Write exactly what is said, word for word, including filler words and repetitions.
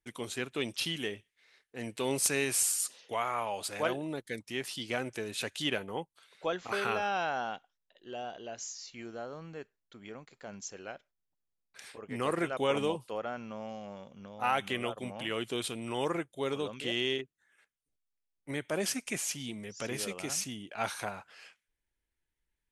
el concierto en Chile. Entonces, wow, o sea, era ¿Cuál, una cantidad gigante de Shakira, ¿no? cuál fue Ajá. la, la, la ciudad donde tuvieron que cancelar? Porque No creo que la recuerdo, promotora no, no, ah, que no la no armó. cumplió y todo eso. No recuerdo ¿Colombia? que, me parece que sí, me Sí, parece que ¿verdad? sí, ajá.